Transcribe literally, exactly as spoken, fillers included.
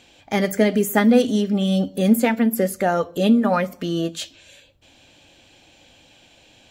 And it's going to be Sunday evening in San Francisco, in North Beach.